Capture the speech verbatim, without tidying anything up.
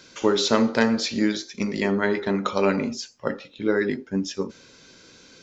were sometimes used in the American colonies, particularly Pennsylvania.